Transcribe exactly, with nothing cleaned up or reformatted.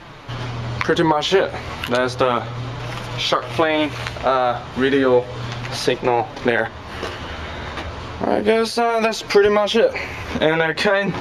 pretty much it. That's the shark plane uh, radio signal there. Alright guys, uh, that's pretty much it. And I kind